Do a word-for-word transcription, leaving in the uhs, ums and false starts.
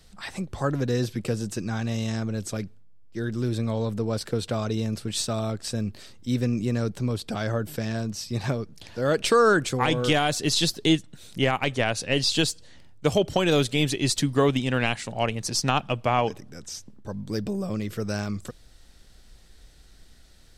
I think part of it is because it's at nine a.m. and it's like you're losing all of the West Coast audience, which sucks. And even, you know, the most diehard fans, you know, they're at church. Or I guess it's just, it. yeah, I guess. It's just, the whole point of those games is to grow the international audience. It's not about... I think that's probably baloney for them.